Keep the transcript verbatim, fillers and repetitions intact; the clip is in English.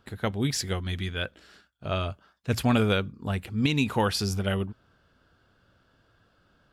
a couple weeks ago, maybe that uh, that's one of the like mini courses that I would